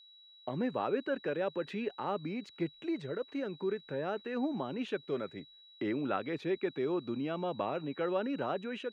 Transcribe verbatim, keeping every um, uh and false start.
અમે વાવેતર કર્યા પછી આ બીજ કેટલી ઝડપથી અંકુરિત થયા તે હું માની શકતો નથી. એવું લાગે છે કે તેઓ દુનિયામાં બહાર નીકળવાની રાહ જોઈ શકતા નથી.